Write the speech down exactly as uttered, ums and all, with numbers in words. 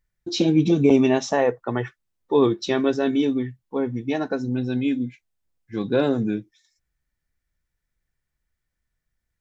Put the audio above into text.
não tinha videogame nessa época, mas, pô, eu tinha meus amigos, pô, eu vivia na casa dos meus amigos, jogando.